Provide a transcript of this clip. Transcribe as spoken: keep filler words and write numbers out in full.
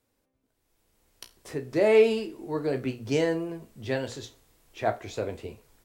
Today we're going to begin Genesis chapter seventeen.